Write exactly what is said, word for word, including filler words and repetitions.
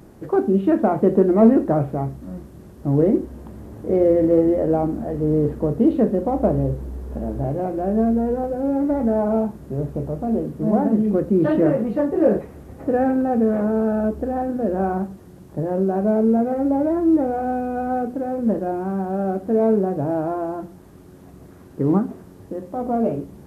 Écoute, Michel, ça, c'est une mazurka, ça. Mm. Oui. Et les, la, les Scottish, c'est pas pareil. C'est pas pareil, tu vois, les Scottish. Chante-le, chante-le. Tralala, tralala, tralala, tralala, tralala. Tu vois, c'est pas pareil.